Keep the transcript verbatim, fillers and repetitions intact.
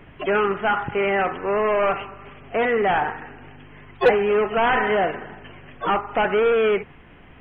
ينفخ فيه الروح إلا أن يقرر الطبيب